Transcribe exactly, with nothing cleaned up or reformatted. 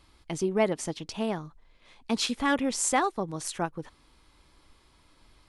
as he read of such a tale, and she found herself almost struck with